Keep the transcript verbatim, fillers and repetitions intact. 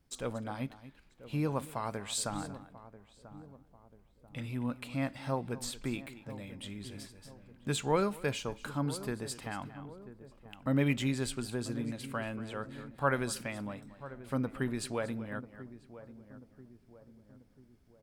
overnight, heal a father's son. And he can't help but speak the name Jesus. This royal official comes to this town. Or maybe Jesus was visiting his friends or part of his family from the previous wedding miracle.